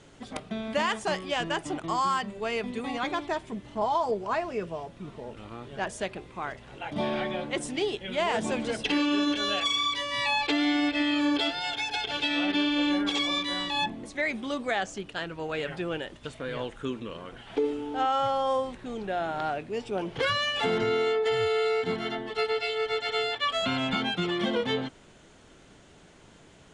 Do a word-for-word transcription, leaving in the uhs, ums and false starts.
That's a yeah. That's an odd way of doing it. I got that from Paul Wiley of all people. Uh-huh. That second part. I like that. I got it's neat. It yeah. So just. It's very bluegrassy kind of a way of doing it. Just my old coon dog. Old coon dog. Which one?